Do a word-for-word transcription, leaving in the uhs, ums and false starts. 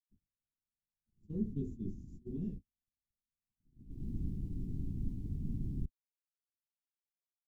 Surface is slick.